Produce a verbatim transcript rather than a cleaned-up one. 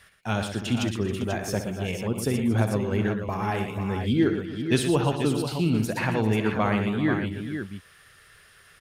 uh, strategically for that second game. Let's say you have a later bye in the year. This will help those teams that have a later bye in the year.